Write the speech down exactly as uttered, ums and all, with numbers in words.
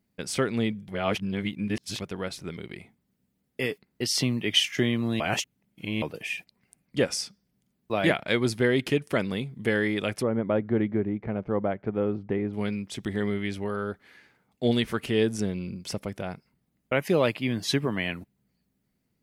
It certainly, well, I shouldn't have eaten this with the rest of the movie. It it seemed extremely childish. Yes. Like, yeah, it was very kid-friendly. Very, like, that's what I meant by goody-goody, kind of throwback to those days when superhero movies were only for kids and stuff like that. But I feel like even Superman